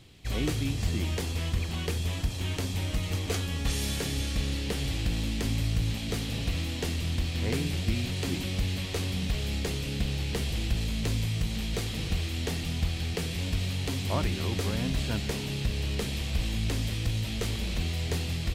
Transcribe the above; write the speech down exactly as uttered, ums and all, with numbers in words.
A B C. A B C. Audio Brand Central.